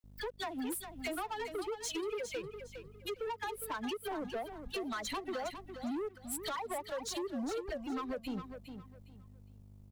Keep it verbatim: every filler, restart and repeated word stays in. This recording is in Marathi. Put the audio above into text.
नाही तेव्हा मला तुझी चीड येते. मी तुला काल सांगितलं होतं की माझ्याकडे ल्यूक स्कायवॉकरची मूळ प्रतिमा होती.